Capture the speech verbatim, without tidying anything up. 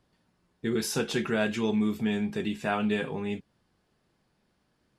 It was such a gradual movement that he found it only